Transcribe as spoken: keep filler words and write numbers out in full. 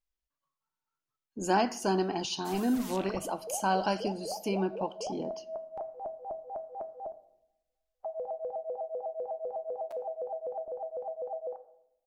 Seit seinem Erscheinen wurde es auf zahlreiche Systeme portiert.